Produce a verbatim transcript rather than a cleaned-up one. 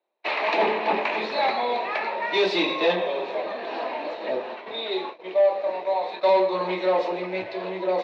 Ci siamo? Io sì, te? Qui mi portano cose, tolgono microfoni, mettono microfoni.